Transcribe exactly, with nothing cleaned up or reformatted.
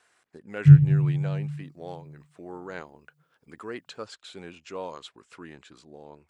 It measured nearly nine feet long and four around, and the great tusks in his jaws were three inches long.